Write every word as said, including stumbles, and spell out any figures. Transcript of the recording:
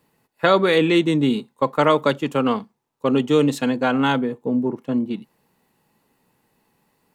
Hewɓe e leydi ndi ko karaw kaccitono kono joni Senegal naɓe ko mburu tan jiɗi.